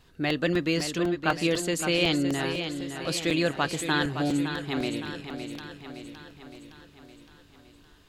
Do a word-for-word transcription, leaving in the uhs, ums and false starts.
Melbourne में based हूँ काफ़ी अरसे से एंड ऑस्ट्रेलिया और पाकिस्तान होम है मेरे लिए।